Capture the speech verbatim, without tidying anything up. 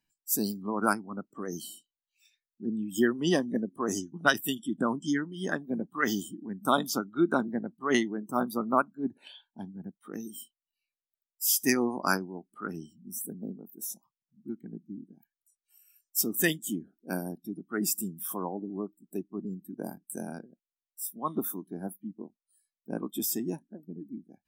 saying, Lord, I want to pray. When you hear me, I'm going to pray. When I think you don't hear me, I'm going to pray. When times are good, I'm going to pray. When times are not good, I'm going to pray. Still, I will pray is the name of the song. We're going to do that. So thank you uh, to the praise team for all the work that they put into that. Uh, it's wonderful to have people that'll just say, yeah, I'm going to do that.